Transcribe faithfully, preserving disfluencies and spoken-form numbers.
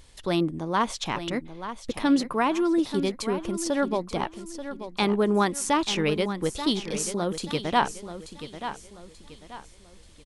explained in the last chapter, becomes gradually heated to a considerable depth, and when once saturated with heat is slow to give it up.